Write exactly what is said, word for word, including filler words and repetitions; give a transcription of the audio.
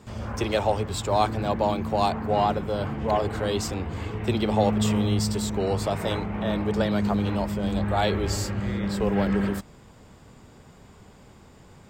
didn't get a whole heap of strike, and they were bowling quite wide of the right of the crease and didn't give a whole opportunities to score. So I think, and with Lehmo coming in not feeling that great, it was sort of went looking for